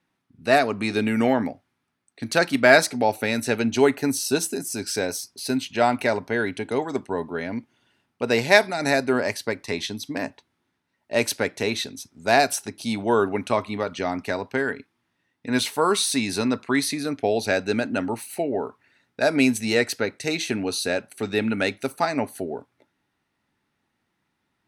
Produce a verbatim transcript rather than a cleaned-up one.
That would be the new normal. Kentucky basketball fans have enjoyed consistent success since John Calipari took over the program, but they have not had their expectations met. Expectations. That's the key word when talking about John Calipari. In his first season, the preseason polls had them at number four. That means the expectation was set for them to make the Final Four.